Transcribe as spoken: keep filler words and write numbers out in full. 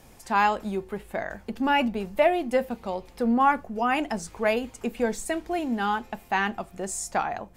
style you prefer. It might be very difficult to mark wine as great if you're simply not a fan of this style.